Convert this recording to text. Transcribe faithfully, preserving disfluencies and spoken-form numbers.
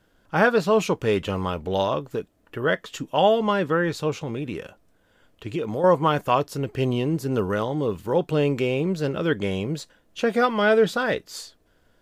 I have a social page on my blog that directs to all my various social media. To get more of my thoughts and opinions in the realm of role-playing games and other games, check out my other sites.